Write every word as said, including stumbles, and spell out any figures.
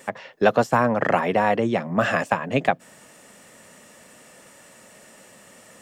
แล้วก็สร้างรายได้ได้อย่างมหาศาลให้กับ